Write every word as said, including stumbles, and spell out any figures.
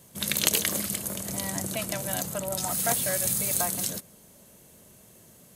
And I think I'm going to put a little more pressure to see if I can just